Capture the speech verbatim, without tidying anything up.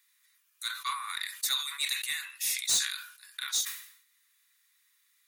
Goodbye. Till we meet again, she said, as